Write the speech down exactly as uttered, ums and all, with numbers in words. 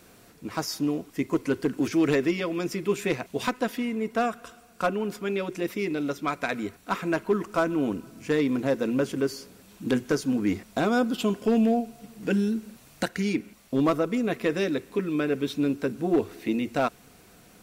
نحسنوا في كتلة الأجور هذه وما نزيدوش فيها. وحتى في نطاق قانون ثمانية وثلاثين اللي سمعت عليه، احنا كل قانون جاي من هذا المجلس نلتزموا به، اما باش نقوموا بالتقييم. وماذا بينا كذلك كل ما باش ننتدبوه في نطاق